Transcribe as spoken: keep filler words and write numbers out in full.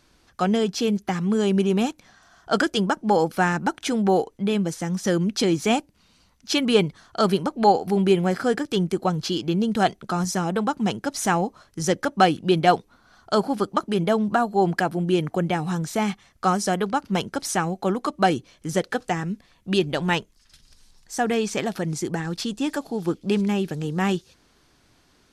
có nơi trên tám mươi mi-li-mét. Ở các tỉnh Bắc Bộ và Bắc Trung Bộ, đêm và sáng sớm trời rét. Trên biển, ở vịnh Bắc Bộ, vùng biển ngoài khơi các tỉnh từ Quảng Trị đến Ninh Thuận có gió Đông Bắc mạnh cấp sáu, giật cấp bảy, biển động. Ở khu vực Bắc Biển Đông bao gồm cả vùng biển quần đảo Hoàng Sa có gió Đông Bắc mạnh cấp sáu, có lúc cấp bảy, giật cấp tám, biển động mạnh. Sau đây sẽ là phần dự báo chi tiết các khu vực đêm nay và ngày mai.